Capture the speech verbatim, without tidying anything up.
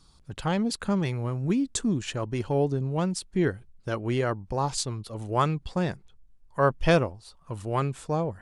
The time is coming when we too shall behold in one spirit that we are blossoms of one plant, or petals of one flower.